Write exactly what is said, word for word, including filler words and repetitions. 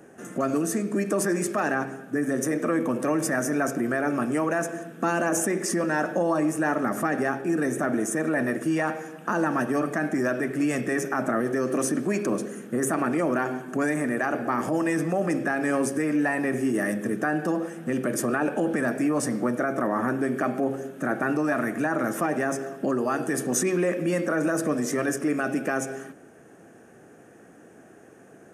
Cuando un circuito se dispara, desde el centro de control se hacen las primeras maniobras para seccionar o aislar la falla y restablecer la energía a la mayor cantidad de clientes a través de otros circuitos. Esta maniobra puede generar bajones momentáneos de la energía. Entre tanto, el personal operativo se encuentra trabajando en campo tratando de arreglar las fallas o lo antes posible mientras las condiciones climáticas